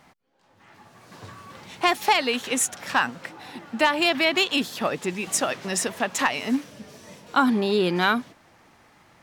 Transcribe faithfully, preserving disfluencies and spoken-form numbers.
Herr Fellig ist krank. Daher werde ich heute die Zeugnisse verteilen. Ach nee, ne?